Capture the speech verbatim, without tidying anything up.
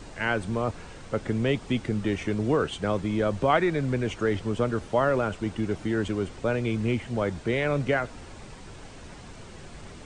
asthma uh, can make the condition worse. Now, the uh, Biden administration was under fire last week due to fears it was planning a nationwide ban on gas